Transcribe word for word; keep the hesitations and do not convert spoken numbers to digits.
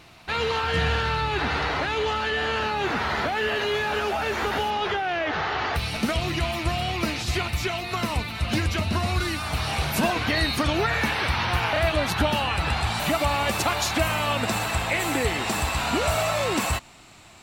And one in! And one in! And Indiana wins the ball game! Know your role and shut your mouth, you jabroni! Float game for the win! Ayler's gone! Goodbye, touchdown, Indy! Woo!